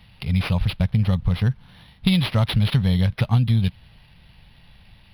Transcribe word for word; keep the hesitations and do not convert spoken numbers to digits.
Any self-respecting drug pusher, he instructs Mister Vega to undo the